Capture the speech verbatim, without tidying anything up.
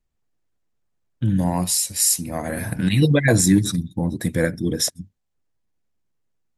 Nossa senhora, nem no Brasil se encontra temperatura assim.